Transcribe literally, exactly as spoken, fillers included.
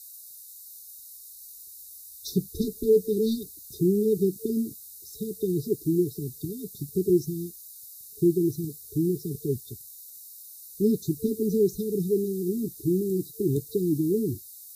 집합도에 따라 등록했던 사업장에서 등록사업자와 주택공사, 공동사, 등록사업자 있죠. 이 주택공사의 사업을 하려면 등록했던 업장의 경우는